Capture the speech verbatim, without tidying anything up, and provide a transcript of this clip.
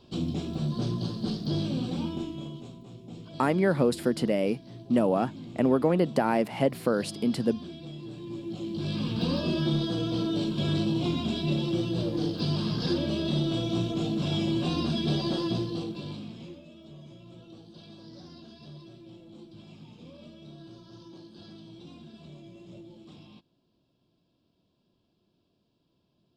I'm your host for today, Noah, and we're going to dive headfirst into the